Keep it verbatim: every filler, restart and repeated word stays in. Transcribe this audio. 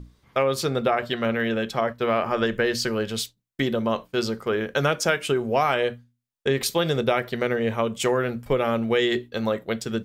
That was in the documentary. They talked about how they basically just beat him up physically. And that's actually why they explained in the documentary how Jordan put on weight and like went to the